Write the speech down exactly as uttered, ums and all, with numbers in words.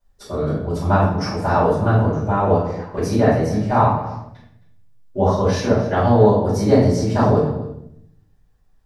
呃，我从曼谷出发，我从曼谷出发，我我几点的机票，我合适，然后我我几点的机票我